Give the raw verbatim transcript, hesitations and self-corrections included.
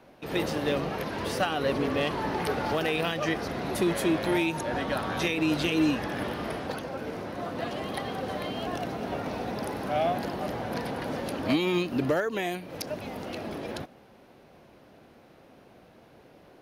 Pictures of them, just holler at me, man. one eight hundred, two two three, J D J D. Mmm, the Birdman.